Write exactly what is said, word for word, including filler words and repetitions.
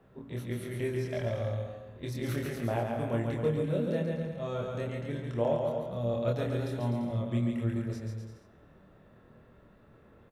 If, if it is uh, is if it is mapped to multiple users, then uh, then it will block uh, other users from uh, being able to access.